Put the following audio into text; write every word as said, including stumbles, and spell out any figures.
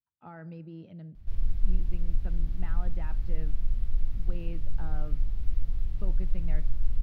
are maybe in a, using some maladaptive ways of focusing their